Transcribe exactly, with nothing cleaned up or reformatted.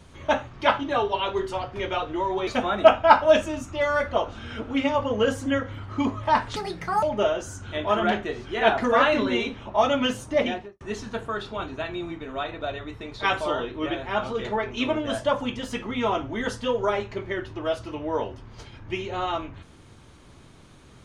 I know why we're talking about Norway. It's funny. That was hysterical. We have a listener who actually called us and on corrected a, yeah, uh, corrected finally, me on a mistake. Yeah, this is the first one. Does that mean we've been right about everything so absolutely. far? Absolutely. We've yeah, been absolutely okay. correct. We'll Even on the stuff we disagree on, we're still right compared to the rest of the world. The um.